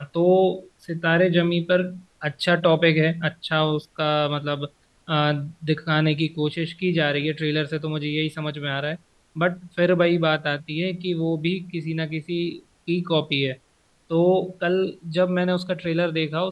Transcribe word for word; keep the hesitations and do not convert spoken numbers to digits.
तो सितारे जमी पर अच्छा टॉपिक है, अच्छा उसका मतलब अ, दिखाने की कोशिश की जा रही है ट्रेलर से, तो मुझे यही समझ में आ रहा है। बट फिर वही बात आती है कि वो भी किसी ना किसी की कॉपी है। तो कल जब मैंने उसका ट्रेलर देखा